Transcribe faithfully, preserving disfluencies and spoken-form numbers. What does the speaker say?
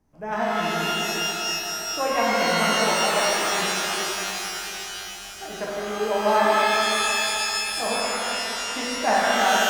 ได้ก็ยังเห็นมันตัวจะไปรู้ว่าเขาคิดแต่ขนาด